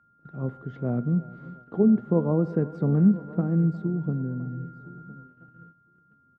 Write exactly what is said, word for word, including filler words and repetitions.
Wird aufgeschlagen. Grundvoraussetzungen für einen Suchenden.